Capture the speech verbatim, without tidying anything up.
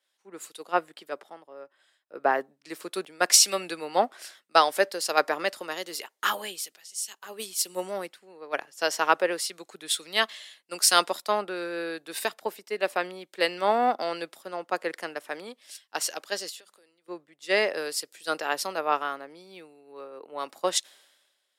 Le photographe, vu qu'il va prendre euh, bah, les photos du maximum de moments, bah, en fait, ça va permettre au marié de se dire « Ah oui, il s'est passé ça, ah oui, ce moment et tout. » Voilà, ça, ça rappelle aussi beaucoup de souvenirs. Donc, c'est important de, de faire profiter de la famille pleinement en ne prenant pas quelqu'un de la famille. Après, c'est sûr qu'au niveau budget, euh, c'est plus intéressant d'avoir un ami ou, euh, ou un proche